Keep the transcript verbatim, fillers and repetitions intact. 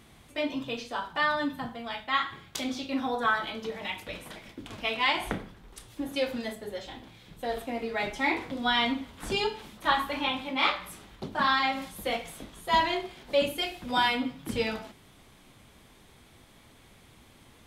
in case she's off balance, something like that, then she can hold on and do her next basic. Okay, guys? Let's do it from this position. So it's going to be right turn. One, two, toss the hand, connect. Five, six, seven, basic. One, two.